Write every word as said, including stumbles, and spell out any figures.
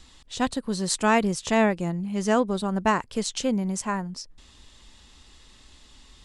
Shattuck was astride his chair again, his elbows on the back, his chin in his hands.